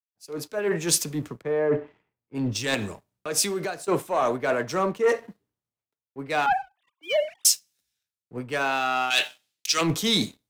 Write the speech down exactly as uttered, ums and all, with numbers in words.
So it's better just to be prepared in general. Let's see what we got so far. We got our drum kit. We got, we got drum key.